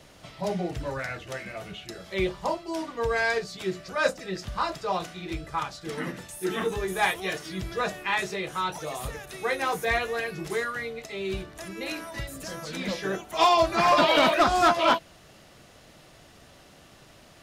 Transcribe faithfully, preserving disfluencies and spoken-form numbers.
humbled Mraz right now this year. A humbled Mraz. He is dressed in his hot dog eating costume. If you can believe that, yes, he's dressed as a hot dog. Right now, Badlands wearing a Nathan's t-shirt. Oh no!